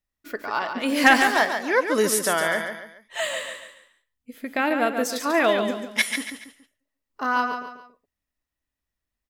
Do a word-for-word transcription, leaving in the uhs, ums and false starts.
Forgot. Yeah, yeah you're, you're Blue Star. Star. You forgot, forgot about, about this child. child. um,